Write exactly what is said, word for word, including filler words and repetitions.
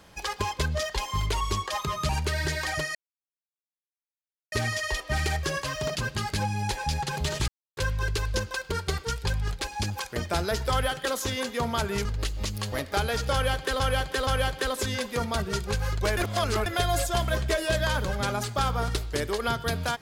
Cuentan la historia que los indios malibú, cuentan la historia que los que los que los indios malibú fueron los primeros hombres que llegaron a las pavas, pero una cuenta